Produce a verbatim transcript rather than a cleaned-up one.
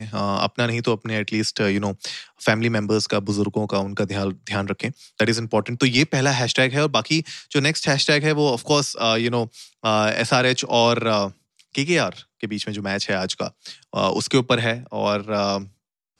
अ, अपना नहीं तो अपने at least you know family members का, बुजुर्गों का, उनका ध्यान ध्यान रखें। That is important. तो ये पहला हैशटैग है। और बाकी जो नेक्स्ट हैशटैग है वो of course you know S R H और के के आर के बीच में जो मैच है आज का, uh, उसके ऊपर है। और uh,